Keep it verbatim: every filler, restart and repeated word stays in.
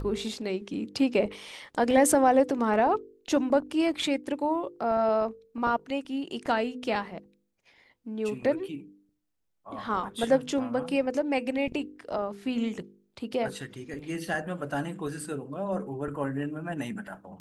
कोशिश नहीं की। ठीक है, अगला सवाल है तुम्हारा, चुंबकीय क्षेत्र को आ, मापने की इकाई क्या है? न्यूटन। चुंबकीय, हाँ अच्छा मतलब हाँ हाँ। चुंबकीय मतलब मैग्नेटिक फील्ड। ठीक है, अच्छा ठीक है, ये शायद मैं बताने की कोशिश करूंगा और ओवर कॉन्फिडेंट में मैं नहीं बता पाऊंगा।